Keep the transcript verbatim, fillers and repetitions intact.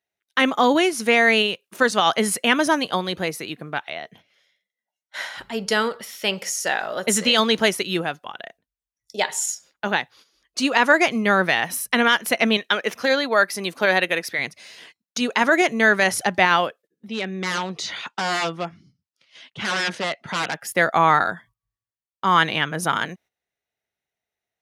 I'm always very, first of all, is Amazon the only place that you can buy it? I don't think so. Let's is it see. the only place that you have bought it? Yes. Okay. Do you ever get nervous? And I'm not saying, I mean, it clearly works and you've clearly had a good experience. Do you ever get nervous about the amount of counterfeit products there are on Amazon?